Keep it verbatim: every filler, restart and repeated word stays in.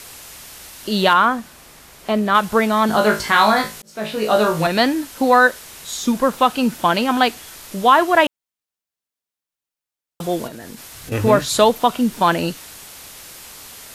yeah, and not bring on other talent, especially other women who are super fucking funny. I'm like, why would I women mm-hmm. who are so fucking funny